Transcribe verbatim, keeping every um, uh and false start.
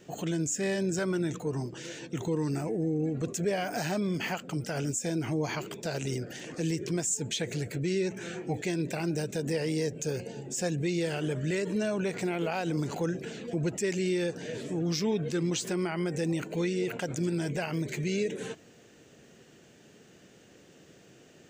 وكل إنسان زمن الكورونا الكورونا وبالطبيعة أهم حق متاع الإنسان هو حق التعليم اللي تمس بشكل كبير، وكانت عندها تداعيات سلبية على بلادنا ولكن على العالم الكل. وبالتالي وجود مجتمع مدني قوي قدم لنا دعم كبير.